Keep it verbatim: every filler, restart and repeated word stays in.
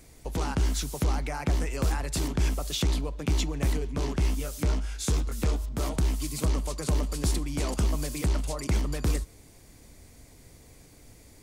Fly, super fly guy, got the ill attitude. About to shake you up and get you in that good mood. Yup, yup, super dope, bro. Get these motherfuckers all up in the studio, or maybe at the party, or maybe at